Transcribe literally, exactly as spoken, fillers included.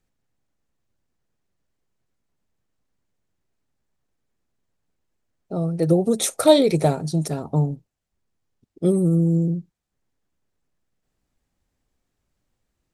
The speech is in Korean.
어, 근데 너무 축하할 일이다, 진짜. 어. 음,